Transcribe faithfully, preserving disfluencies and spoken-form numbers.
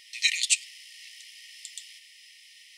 ንገሪያቸው።